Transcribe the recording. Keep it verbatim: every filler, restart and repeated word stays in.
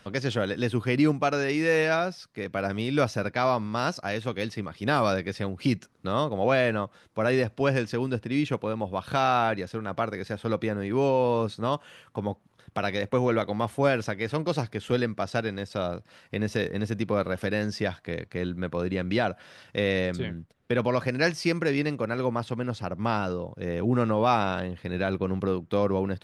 o qué sé yo, le, le sugerí un par de ideas que para mí lo acercaban más a eso que él se imaginaba de que sea un hit, ¿no? Como bueno, por ahí después del segundo estribillo podemos bajar y hacer una parte que sea solo piano y voz, ¿no? Como para que después vuelva con más fuerza, que son cosas que suelen pasar en, esa, en, ese, en ese tipo de referencias que, que él me podría enviar. Eh, sí. Pero por lo general siempre vienen con algo más o menos armado. Eh, uno no va en general con un productor o a un estudio